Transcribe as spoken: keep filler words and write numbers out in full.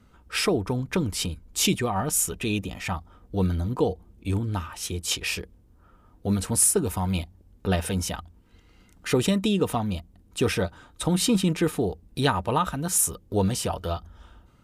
寿终正寝、气绝而死这一点上，我们能够有哪些启示？我们从四个方面来分享。首先，第一个方面就是从信心之父亚伯拉罕的死，我们晓得